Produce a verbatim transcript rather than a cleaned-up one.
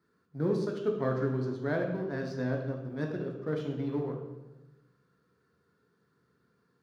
No such departure was as radical as that of the method of crushing the ore.